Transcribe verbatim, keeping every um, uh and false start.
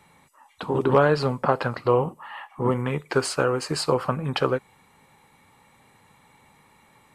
To advise on patent law, we need the services of an intellectual